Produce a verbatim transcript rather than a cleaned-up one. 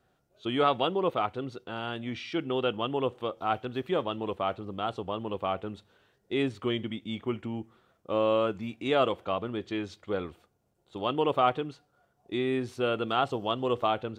So you have one mole of atoms, and you should know that one mole of uh, atoms, if you have one mole of atoms, the mass of one mole of atoms is going to be equal to uh, the A R of carbon, which is twelve. So one mole of atoms is, uh, the mass of one mole of atoms